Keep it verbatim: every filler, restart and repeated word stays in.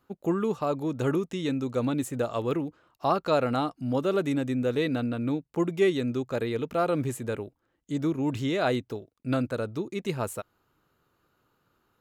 ಕುಳ್ಳು ಹಾಗೂ ಧಡೂತಿ ಎಂದು ಗಮನಿಸಿದ ಅವರು, ಆ ಕಾರಣ ಮೊದಲ ದಿನದಿಂದಲೇ ನನ್ನನ್ನು ಪುಡ್ಗೆ ಎಂದು ಕರೆಯಲು ಪ್ರಾರಂಭಿಸಿದರು, ಇದು ರೂಢಿಯೇ ಆಯಿತು, ನಂತರದ್ದು ಇತಿಹಾಸ.